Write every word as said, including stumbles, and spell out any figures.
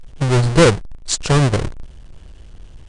He was dead, strangled.